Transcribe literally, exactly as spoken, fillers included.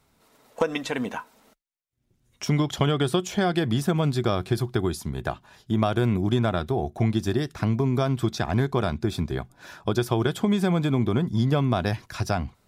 권민철입니다. 중국 전역에서 최악의 미세먼지가 계속되고 있습니다. 이 말은 우리나라도 공기질이 당분간 좋지 않을 거란 뜻인데요. 어제 서울의 초미세먼지 농도는 이 년 만에 가장